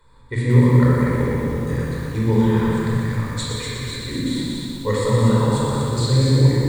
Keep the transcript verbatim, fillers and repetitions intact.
If you are able, then you will have to have special excuse, or someone else will have the same for you.